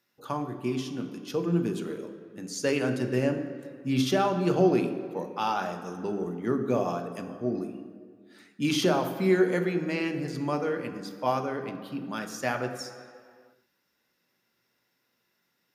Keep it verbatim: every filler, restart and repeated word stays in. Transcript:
congregation of the children of Israel, and say unto them, Ye shall be holy, for I, the Lord your God, am holy. Ye shall fear every man his mother and his father, and keep my Sabbaths,